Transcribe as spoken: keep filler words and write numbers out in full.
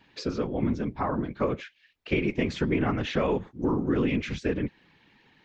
As a women's empowerment coach. Katie, thanks for being on the show. We're really interested in